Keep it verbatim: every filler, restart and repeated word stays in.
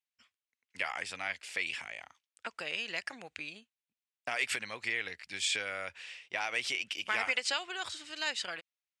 Ja, hij is dan eigenlijk vega, ja. Oké, okay, lekker moppie. Nou, ik vind hem ook heerlijk. Dus uh, ja, weet je... Ik, ik, maar ja. heb je dit zelf bedacht of een luisteraar?